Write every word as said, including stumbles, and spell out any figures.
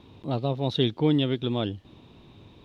On attend foncer le cougne avec le molle.